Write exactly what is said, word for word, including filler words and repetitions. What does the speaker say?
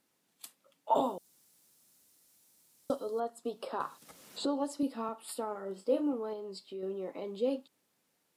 Oh! So Let's Be Cop. So Let's Be Cop stars Damon Wayans Junior and Jake